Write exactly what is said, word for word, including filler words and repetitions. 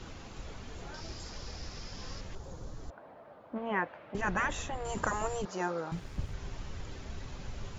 Нет, я дальше никому не делаю.